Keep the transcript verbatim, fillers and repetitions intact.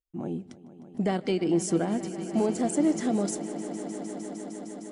در غیر این صورت منتظر تماس